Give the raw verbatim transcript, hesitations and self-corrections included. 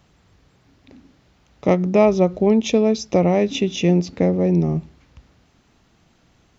когда закончилась вторая чеченская война